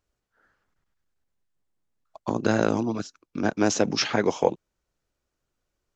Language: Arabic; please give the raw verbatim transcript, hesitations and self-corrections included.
اه، ده هم ما ما ما سابوش حاجة خالص.